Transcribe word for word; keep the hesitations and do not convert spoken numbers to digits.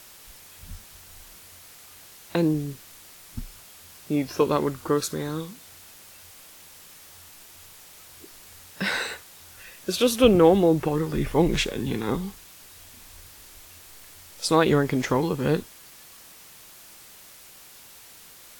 And you thought that would gross me out? It's just a normal bodily function, you know? It's not like you're in control of it.